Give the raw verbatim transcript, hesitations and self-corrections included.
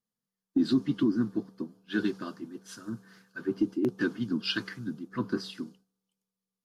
Des hôpitaux importants, gérés par des médecins, avaient été établis dans chacune des plantations.